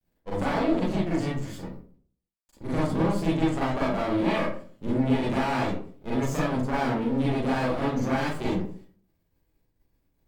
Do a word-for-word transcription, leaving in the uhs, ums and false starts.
We're trying to keep this interesting. Because most tickets, I thought, oh yeah, you can get a guy in the seventh round, you can get a guy undrafted